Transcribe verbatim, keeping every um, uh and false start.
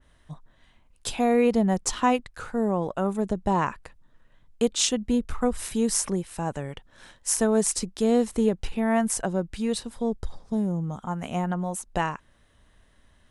carried in a tight curl over the back. It should be profusely feathered, so as to give the appearance of a beautiful plume on the animal's back.